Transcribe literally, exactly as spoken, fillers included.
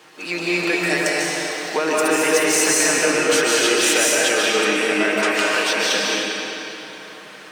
You knew Bukote? Well, it's the, it is the second trilogy set during the American Revolution.